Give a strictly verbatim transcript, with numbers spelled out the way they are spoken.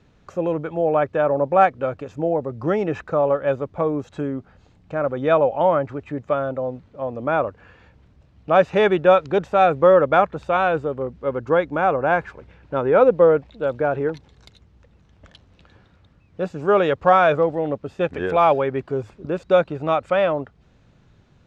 looks a little bit more like that on a black duck. It's more of a greenish color as opposed to kind of a yellow orange, which you'd find on, on the mallard. Nice heavy duck, good sized bird, about the size of a, of a Drake mallard actually. Now the other bird that I've got here, this is really a prize over on the Pacific yes. Flyway, because this duck is not found